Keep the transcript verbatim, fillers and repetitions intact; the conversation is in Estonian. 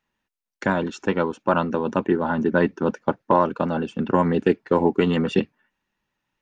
Käelist tegevust parandavad abivahendid aitavad karpaalkanali sündroomi tekkeohuga inimesi.